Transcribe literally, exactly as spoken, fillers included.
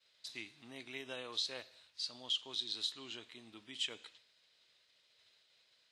ne gledajo vse samo skozi zaslužek in dobiček,